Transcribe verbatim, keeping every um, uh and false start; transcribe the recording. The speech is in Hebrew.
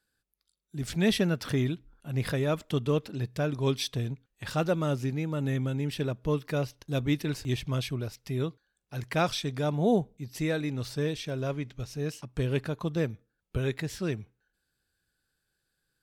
לפני שנתחיל, אני חייב תודות לטל גולדשטיין, אחד המאזינים הנאמנים של הפודקאסט לביטלס יש משהו להסתיר, על כך שגם הוא הציע לי נושא שעליו התבסס הפרק הקודם, פרק עשרים.